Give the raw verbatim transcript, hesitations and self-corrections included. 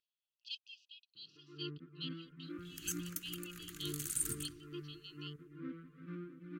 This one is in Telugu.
ఛత్తీస్గఢ్ పీసీ సీట్ మరియు టీమ్ ఇండియా ప్రసిద్ధి చెందింది.